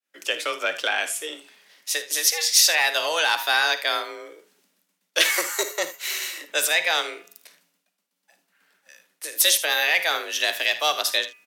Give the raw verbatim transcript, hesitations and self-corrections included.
quelque chose de classé. C'est, c'est ce que je serais drôle à faire comme... Ça serait comme... Tu sais, je prendrais comme... Je le ferais pas parce que